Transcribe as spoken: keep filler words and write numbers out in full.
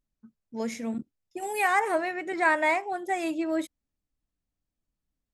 Washroom? क्यों यार, हमें भी तो जाना है, कौन सा एक ही वॉशरूम?